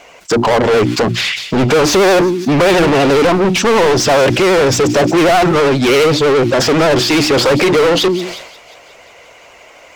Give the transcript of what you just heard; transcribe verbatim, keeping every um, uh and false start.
Correcto. Entonces, bueno, me alegra mucho saber que se está cuidando y eso, está haciendo ejercicio. O sea, que yo